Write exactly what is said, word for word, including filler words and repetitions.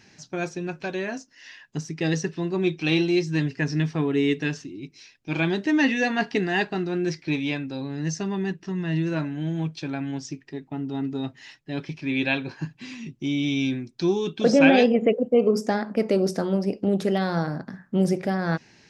para hacer unas tareas, así que a veces pongo mi playlist de mis canciones favoritas y pero realmente me ayuda más que nada cuando ando escribiendo. En esos momentos me ayuda mucho la música cuando ando tengo que escribir algo. Y tú, tú Oye, me sabes. dijiste que te gusta, que te gusta musi- mucho la música